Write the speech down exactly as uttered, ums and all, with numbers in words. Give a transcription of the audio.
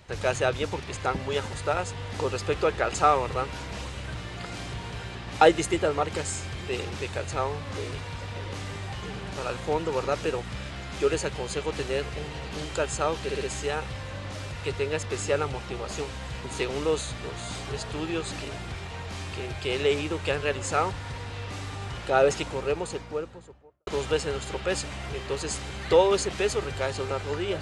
acá sea bien porque están muy ajustadas con respecto al calzado, ¿verdad? Hay distintas marcas de, de calzado de, de, para el fondo, ¿verdad? Pero yo les aconsejo tener un, un calzado que les sea, que tenga especial amortiguación. Según los, los estudios que, que, que he leído, que han realizado, cada vez que corremos el cuerpo soporta dos veces nuestro peso. Entonces todo ese peso recae sobre las rodillas.